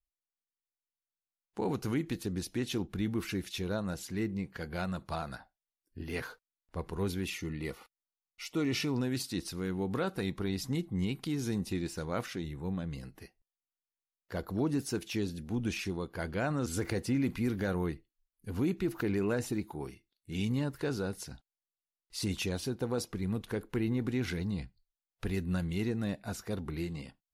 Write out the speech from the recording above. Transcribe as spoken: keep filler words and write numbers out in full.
Повод выпить обеспечил прибывший вчера наследник Кагана Пана, Лех по прозвищу Лев, что решил навестить своего брата и прояснить некие заинтересовавшие его моменты. Как водится, в честь будущего Кагана закатили пир горой. Выпивка лилась рекой, и не отказаться. Сейчас это воспримут как пренебрежение, преднамеренное оскорбление.